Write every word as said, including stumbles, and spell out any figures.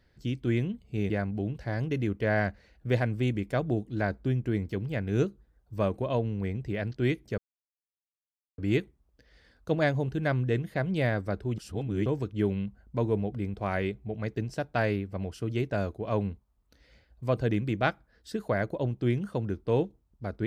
Chí Tuyến hiện giam bốn tháng để điều tra về hành vi bị cáo buộc là tuyên truyền chống nhà nước. Vợ của ông Nguyễn Thị Ánh Tuyết cho biết, công an hôm thứ Năm đến khám nhà và thu số mười số vật dụng, bao gồm một điện thoại, một máy tính xách tay và một số giấy tờ của ông. Vào thời điểm bị bắt, sức khỏe của ông Tuyến không được tốt. Bà Tuyết